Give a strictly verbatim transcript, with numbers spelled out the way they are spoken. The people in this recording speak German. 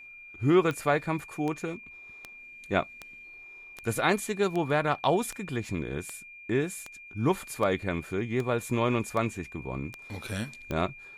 höhere Zweikampfquote. Ja. Das Einzige, wo Werder ausgeglichen ist, ist Luftzweikämpfe, jeweils neunundzwanzig gewonnen. Okay. Ja.